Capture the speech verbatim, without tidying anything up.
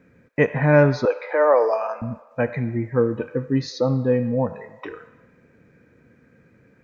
It has a carillon that can be heard every Sunday morning during